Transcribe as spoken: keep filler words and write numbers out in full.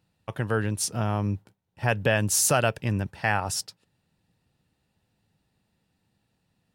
convergence um, had been set up in the past.